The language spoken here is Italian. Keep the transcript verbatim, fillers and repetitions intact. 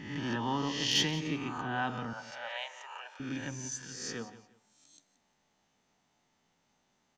di lavoro e centri che collaborano seriamente con la pubblica amministrazione.